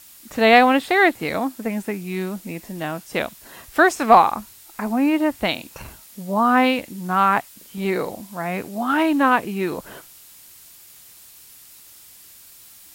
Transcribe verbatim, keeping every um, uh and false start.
today I want to share with you the things that you need to know too. First of all, I want you to think, why not you, right? Why not you?